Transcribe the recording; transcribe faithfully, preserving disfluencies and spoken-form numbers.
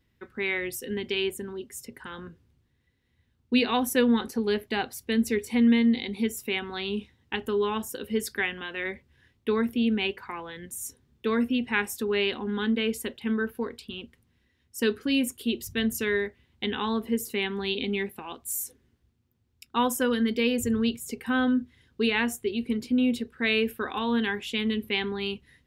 your prayers in the days and weeks to come. We also want to lift up Spencer Tinman and his family at the loss of his grandmother, Dorothy Mae Collins. Dorothy passed away on Monday, September fourteenth, so please keep Spencer and all of his family in your thoughts. Also, in the days and weeks to come, we ask that you continue to pray for all in our Shandon family